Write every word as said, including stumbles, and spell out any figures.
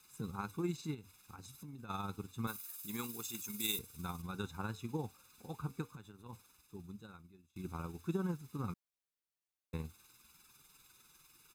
아, 소희 씨 아쉽습니다. 그렇지만 임용고 씨 준비 나 마저 잘하시고 꼭 합격하셔서 또 문자 남겨주시길 바라고 그 전에도 또 남. 네.